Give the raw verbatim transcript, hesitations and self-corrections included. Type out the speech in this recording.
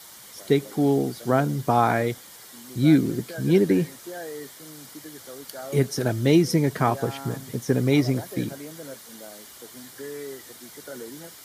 stake pools run by you, the community. It's an amazing accomplishment. It's an amazing feat.